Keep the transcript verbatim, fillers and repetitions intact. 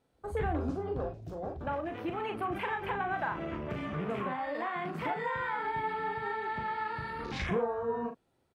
사실은 입을 일이 없어. 나 오늘 기분이 좀 찰랑찰랑하다. 찰랑찰랑.